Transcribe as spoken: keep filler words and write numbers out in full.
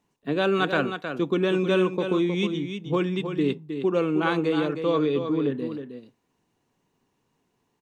e ngal natal cukalel ngel koko yiɗi hollitde puɗol nangue yaltoɓe e duule ɗe